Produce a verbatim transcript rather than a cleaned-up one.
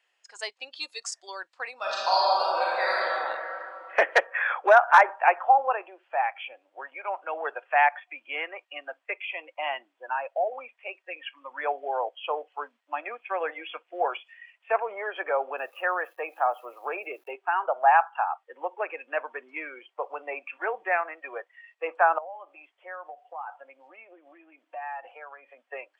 Because I think you've explored pretty much all of them, apparently. Well, I, I call what I do faction, where you don't know where the facts begin and the fiction ends. And I always take things from the real world. So for my new thriller, Use of Force, several years ago when a terrorist safe house was raided, they found a laptop. It looked like it had never been used, but when they drilled down into it, they found all of these terrible plots. I mean, really, really bad, hair-raising things.